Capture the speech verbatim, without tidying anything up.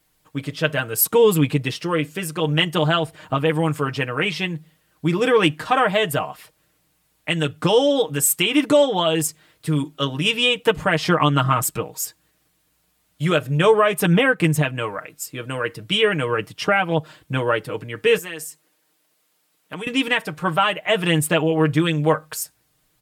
We could shut down the schools. We could destroy physical, mental health of everyone for a generation. We literally cut our heads off. And the goal, the stated goal was to alleviate the pressure on the hospitals. You have no rights. Americans have no rights. You have no right to be here, no right to travel, no right to open your business. And we didn't even have to provide evidence that what we're doing works.